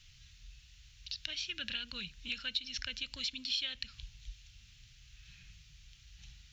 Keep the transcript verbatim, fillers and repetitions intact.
Спасибо, дорогой. Я хочу дискотеку восьмидесятых.